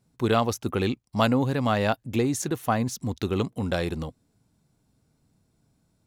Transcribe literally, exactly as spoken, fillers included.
പുരാവസ്തുക്കളിൽ മനോഹരമായ glazed finds മുത്തുകളും ഉണ്ടായിരുന്നു.